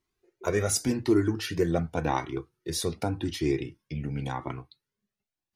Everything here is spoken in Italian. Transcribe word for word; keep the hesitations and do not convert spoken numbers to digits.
Aveva spento le luci del lampadario e soltanto i ceri illuminavano.